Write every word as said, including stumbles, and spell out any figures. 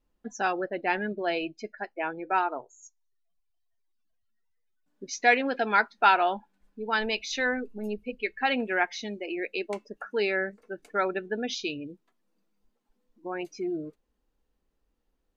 saw with a diamond blade to cut down your bottles. We're starting with a marked bottle. You want to make sure when you pick your cutting direction that you're able to clear the throat of the machine. I'm going to